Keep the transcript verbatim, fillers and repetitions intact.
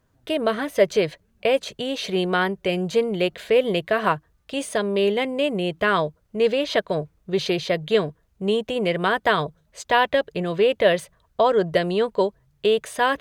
के महासचिव H E श्रीमान तेनजिन लेकफ़ेल ने कहा कि सम्मेलन ने नेताओं, निवेशकों, विशेषज्ञों, नीति निर्माताओं, स्टार्टअप इनोवेटर्स और उद्यमियों को एक साथ